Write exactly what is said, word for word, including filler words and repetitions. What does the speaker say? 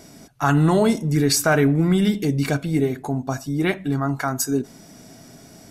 A noi di restare umili e di capire e compatire le mancanze del